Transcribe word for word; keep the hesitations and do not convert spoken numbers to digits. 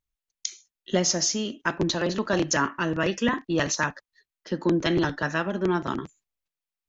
L'assassí aconsegueix localitzar el vehicle i el sac, que contenia el cadàver d'una dona.